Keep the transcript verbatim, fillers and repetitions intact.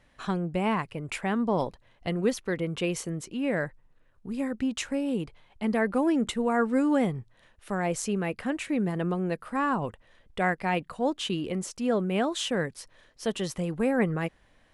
hung back and trembled and whispered in Jason's ear, "We are betrayed and are going to our ruin, for I see my countrymen among the crowd, dark-eyed Colchi in steel mail shirts, such as they wear in my..."